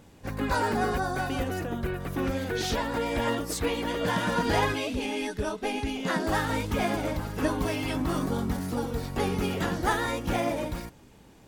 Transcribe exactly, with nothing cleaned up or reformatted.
Oh, fiesta, shout it out, scream it loud, let me hear you go, baby, I like it, the way you move on the floor, baby, I like it.